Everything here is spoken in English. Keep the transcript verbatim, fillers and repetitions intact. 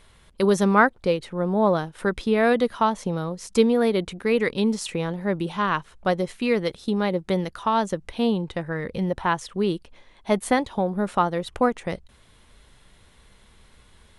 It was a marked day to Romola, for Piero di Cosimo, stimulated to greater industry on her behalf by the fear that he might have been the cause of pain to her in the past week, had sent home her father's portrait.